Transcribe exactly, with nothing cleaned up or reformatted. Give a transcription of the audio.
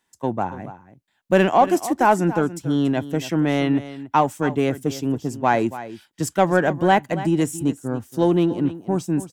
go by. But in August two thousand thirteen, a fisherman out for a day of fishing with his wife discovered a black Adidas sneaker floating in Corson's